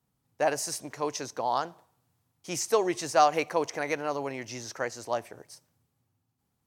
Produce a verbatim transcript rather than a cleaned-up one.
that assistant coach has gone, he still reaches out, hey, coach, can I get another one of your Jesus Christ Life shirts?